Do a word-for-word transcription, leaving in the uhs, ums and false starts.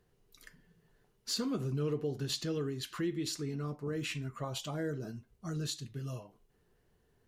Some of the notable distilleries previously in operation across Ireland are listed below.